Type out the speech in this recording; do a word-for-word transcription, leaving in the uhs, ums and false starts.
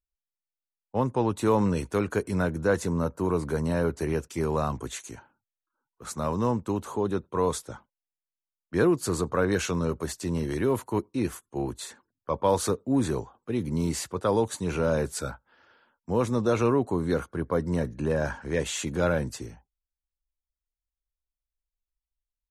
Он полутемный, только иногда темноту разгоняют редкие лампочки. В основном тут ходят просто. Берутся за провешенную по стене веревку и в путь. Попался узел, пригнись, потолок снижается. Можно даже руку вверх приподнять для вязчей гарантии.